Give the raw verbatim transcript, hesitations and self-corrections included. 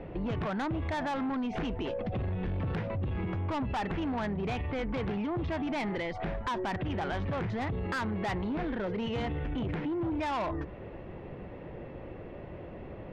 i econòmica del municipi. Compartim-ho en directe de dilluns a divendres, a partir de les dotze, amb Daniel Rodríguez i Fini Lleó.